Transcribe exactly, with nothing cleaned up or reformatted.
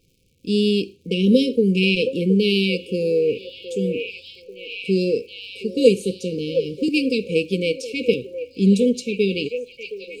이 남아공에 옛날 그 좀 그 그거 있었잖아. 흑인과 백인의 차별, 인종차별이